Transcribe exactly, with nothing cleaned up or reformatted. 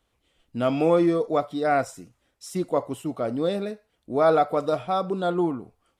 na moyo wa kiasi, si kwa kusuka nywele wala kwa dhahabu na lulu